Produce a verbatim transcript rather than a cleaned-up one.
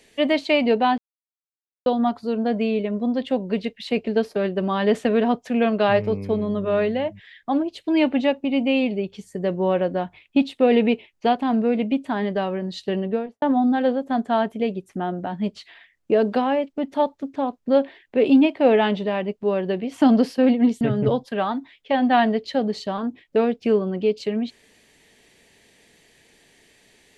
Bir de şey diyor, ben olmak zorunda değilim. Bunu da çok gıcık bir şekilde söyledi maalesef. Böyle hatırlıyorum gayet o tonunu böyle. Hmm. Ama hiç bunu yapacak biri değildi ikisi de bu arada. Hiç böyle bir, zaten böyle bir tane davranışlarını görsem onlarla zaten tatile gitmem ben hiç. Ya gayet böyle tatlı tatlı, böyle inek öğrencilerdik bu arada biz. Onu da söyleyeyim, lisenin önünde oturan, kendi halinde çalışan, dört yılını geçirmiş